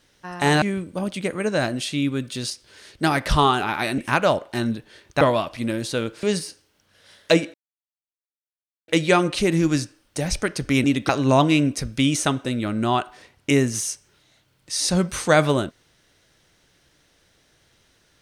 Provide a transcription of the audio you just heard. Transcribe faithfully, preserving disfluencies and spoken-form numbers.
And you, why would you get rid of that? And she would just, no, I can't. I, I'm an adult and grow up, you know. So it was a a young kid who was desperate to be and needed, longing to be something you're not is so prevalent.